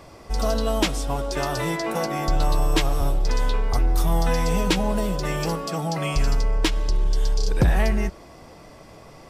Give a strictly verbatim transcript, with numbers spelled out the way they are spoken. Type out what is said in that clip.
काला सोचा है करी ला अखां होने नहीं चाहनिया रहने